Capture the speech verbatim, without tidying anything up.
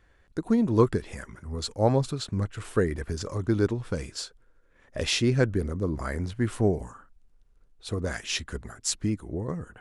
The Queen looked at him and was almost as much afraid of his ugly little face as she had been of the lion's before, so that she could not speak a word.